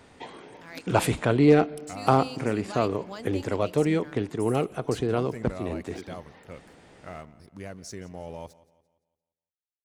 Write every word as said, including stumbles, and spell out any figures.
La Fiscalía ha realizado el interrogatorio que el Tribunal ha considerado pertinente.